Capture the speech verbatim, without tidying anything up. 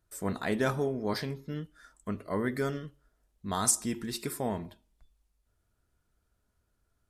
von Idaho, Washington und Oregon maßgeblich geformt.